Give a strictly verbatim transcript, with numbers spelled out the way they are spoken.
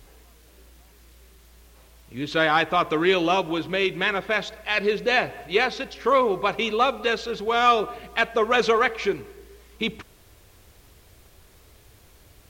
You say, I thought the real love was made manifest at his death. Yes, it's true, but he loved us as well at the resurrection. He